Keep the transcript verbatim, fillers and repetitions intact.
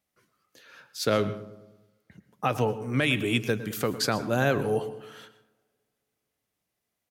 So I thought maybe there'd be folks out there, or